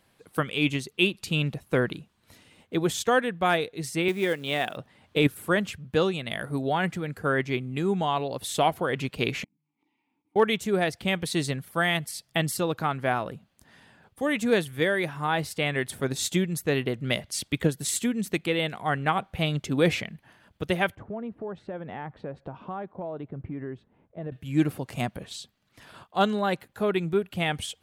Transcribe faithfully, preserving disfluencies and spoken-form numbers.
from ages eighteen to thirty. It was started by Xavier Niel, a French billionaire who wanted to encourage a new model of software education. forty-two has campuses in France and Silicon Valley. forty-two has very high standards for the students that it admits, because the students that get in are not paying tuition, but they have twenty-four seven access to high-quality computers and a beautiful campus. Unlike coding boot camps,